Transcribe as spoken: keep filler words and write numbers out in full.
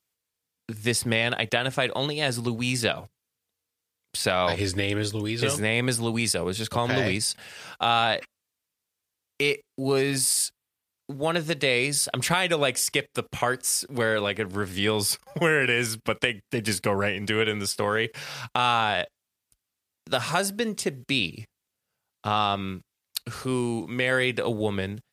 this man identified only as Luizo. So uh, his name is Luizo? His name is Luizo. Let's just call okay. him Luis. Uh, it was one of the days. I'm trying to like skip the parts where like it reveals where it is, but they, they just go right into it in the story. Uh, the husband to be, um, who married a woman